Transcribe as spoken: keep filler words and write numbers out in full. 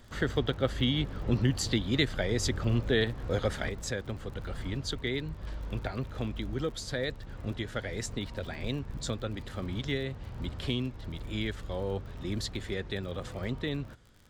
Für Fotografie und nützt ihr jede freie Sekunde eurer Freizeit, um fotografieren zu gehen. Und dann kommt die Urlaubszeit und ihr verreist nicht allein, sondern mit Familie, mit Kind, mit Ehefrau, Lebensgefährtin oder Freundin.